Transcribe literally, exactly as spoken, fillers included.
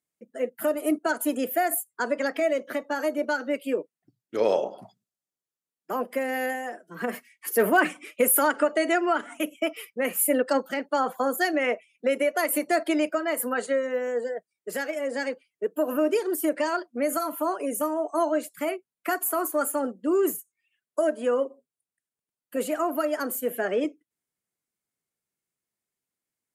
Elle prenait une partie des fesses avec laquelle elle préparait des barbecues. Oh. Donc, euh, tu vois, ils sont à côté de moi. Mais ils ne comprennent pas en français, mais les détails, c'est eux qui les connaissent. Moi, je, je, j'arrive, j'arrive. Pour vous dire, Monsieur Karl, mes enfants, ils ont enregistré quatre cent soixante-douze audios que j'ai envoyés à Monsieur Farid.